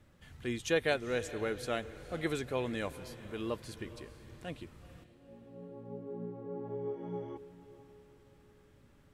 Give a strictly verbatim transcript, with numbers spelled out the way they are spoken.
Please check out the rest of the website or give us a call in the office. We'd love to speak to you. Thank you.